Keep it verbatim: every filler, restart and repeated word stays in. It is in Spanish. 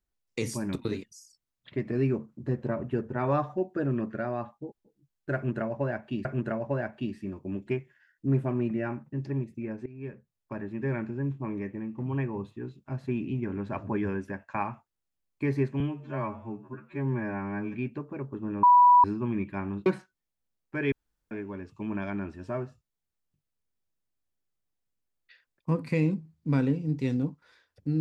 Bueno, Estudias. ¿qué te digo? De tra- yo trabajo, pero no trabajo tra- un trabajo de aquí, un trabajo de aquí, sino como que mi familia, entre mis tías y eh, varios integrantes de mi familia tienen como negocios así y yo los apoyo desde acá, que sí es como un trabajo porque me dan alguito, pero pues bueno, esos dominicanos, pues, pero igual es como una ganancia, ¿sabes? Ok, vale, entiendo.